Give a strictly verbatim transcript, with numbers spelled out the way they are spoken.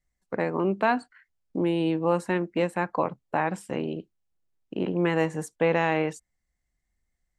preguntas, mi voz empieza a cortarse y, y me desespera esto.